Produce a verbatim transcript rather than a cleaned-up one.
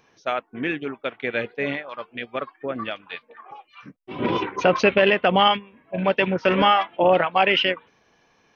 साथ मिलजुल करके रहते हैं और अपने वर्क को अंजाम देते हैं। सबसे पहले तमाम उम्मत मुसलमान और हमारे शेख